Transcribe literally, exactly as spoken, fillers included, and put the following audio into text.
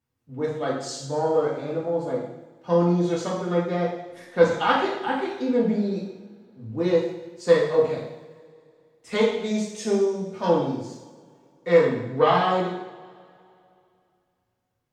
with like smaller animals, like ponies or something like that. Because I could, I could even be with, say, okay, take these two ponies and ride